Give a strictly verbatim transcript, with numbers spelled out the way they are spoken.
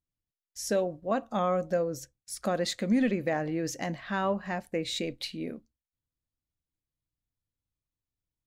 So what are those Scottish community values and how have they shaped you?